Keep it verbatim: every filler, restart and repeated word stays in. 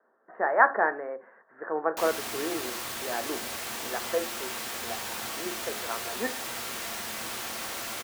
שהיה כאן, וכמובן כל הביטויים יעלו לפייסבוק, לאינסטגרם, ליוטיוב.